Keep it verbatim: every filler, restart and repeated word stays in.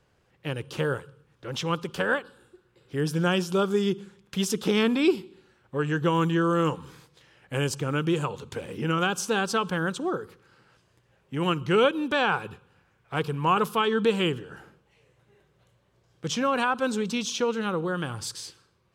and a carrot. Don't you want the carrot? Here's the nice, lovely piece of candy, or you're going to your room, and it's going to be hell to pay. You know, that's, that's how parents work. You want good and bad. I can modify your behavior. But you know what happens? We teach children how to wear masks.